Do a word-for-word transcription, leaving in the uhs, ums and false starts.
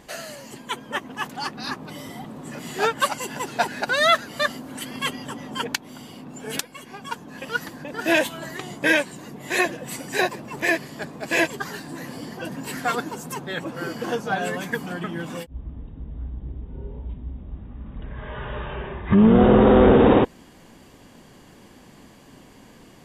That was terrible. That's I like thirty years old.